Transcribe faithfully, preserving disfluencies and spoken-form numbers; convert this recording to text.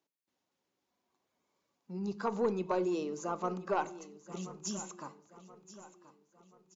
Никого не болею за авангард, редиска.